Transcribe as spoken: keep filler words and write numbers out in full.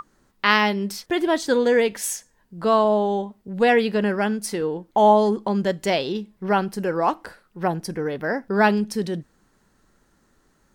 And pretty much the lyrics go, where are you gonna run to? All on the day, run to the rock, run to the river, run to the